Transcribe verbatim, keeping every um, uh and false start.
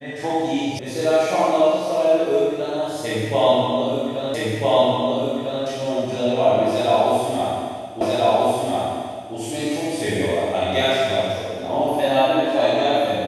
Çok iyi. Mesela şu anda Galatasaray'da ön plana sevgi bağlamında, ön plana sevgi bağlamında, ön plana çıkan oyuncuları var. Mesela Osimhen. Mesela Osimhen. Osimhen'i çok seviyorlar. Yani gerçekten çok. Ama Fener'de mesela